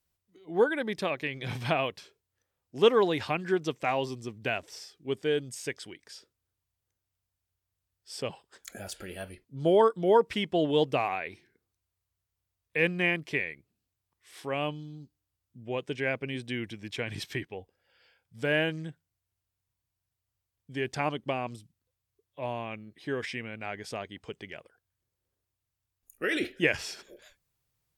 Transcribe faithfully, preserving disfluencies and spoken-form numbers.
we're going to be talking about literally hundreds of thousands of deaths within six weeks. So that's pretty heavy. More more people will die in Nanking from what the Japanese do to the Chinese people than the atomic bombs on Hiroshima and Nagasaki put together. Really? Yes.